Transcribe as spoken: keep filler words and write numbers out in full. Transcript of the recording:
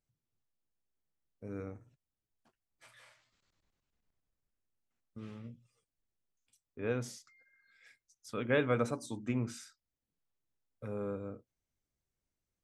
Äh, mhm. Ja, das, das war geil, weil das hat so Dings. Äh,